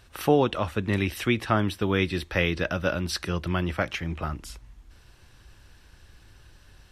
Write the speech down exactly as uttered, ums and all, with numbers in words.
Ford offered nearly three times the wages paid at other unskilled manufacturing plants.